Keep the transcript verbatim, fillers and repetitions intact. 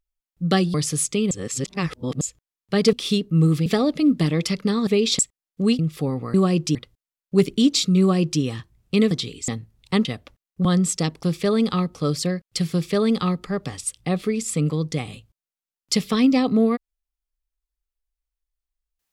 by your sustainable by to keep moving, developing better technologies, we forward new ideas. With each new idea, innovation, and chip, one step fulfilling our closer to fulfilling our purpose every single day. To find out more,